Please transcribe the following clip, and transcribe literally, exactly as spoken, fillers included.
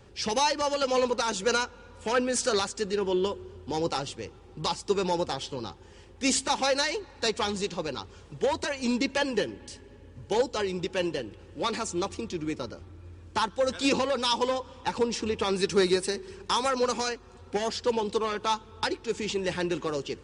সবাই বা বলে মমতা আসবে না, ফরেন মিনিস্টার লাস্টের দিনে বলল মমতা আসবে, বাস্তবে মমতা আসলো না। তিস্তা হয় নাই, তাই ট্রানজিট হবে না। Both R independent, both R independent, one has nothing to do with other. তারপরে কি হলো না হলো, এখন শুলি ট্রানজিট হয়ে গিয়েছে। আমার মনে হয় পররাষ্ট্র মন্ত্রণালয়টা আরেকটু এফিশিয়েন্টলি হ্যান্ডেল করা উচিত।